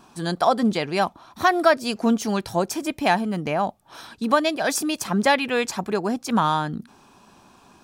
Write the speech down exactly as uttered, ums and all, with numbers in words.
는 떠든 죄로요. 한 가지 곤충을 더 채집해야 했는데요. 이번엔 열심히 잠자리를 잡으려고 했지만